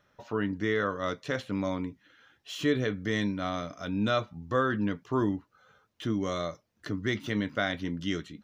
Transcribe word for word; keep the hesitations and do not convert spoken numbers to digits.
offering their uh, testimony should have been uh, enough burden of proof to uh, convict him and find him guilty.